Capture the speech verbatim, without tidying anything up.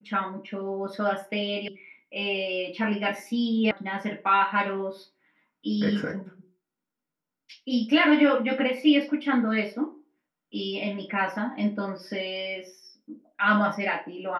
escuchaba mucho Soda Stereo, eh, Charly García, Máquina de Hacer Pájaros, y, Exacto. y claro, yo, yo crecí escuchando eso y en mi casa, entonces amo a Cerati, lo